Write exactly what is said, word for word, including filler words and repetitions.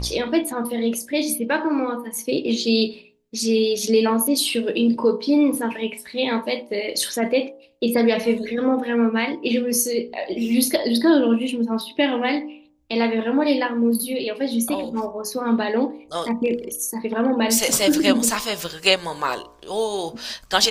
Et en fait, sans faire exprès, je sais pas comment ça se fait. J'ai, j'ai, je l'ai lancé sur une copine sans faire exprès, en fait, euh, sur sa tête. Et ça lui a fait vraiment, vraiment mal. Et je me suis, euh, jusqu'à, jusqu'à aujourd'hui, je me sens super mal. Elle avait vraiment les larmes aux yeux. Et en fait, je sais que Oh, quand on reçoit un ballon, ça non, fait, ça fait vraiment mal. c'est c'est Surtout, vraiment, ça fait vraiment mal. Oh, quand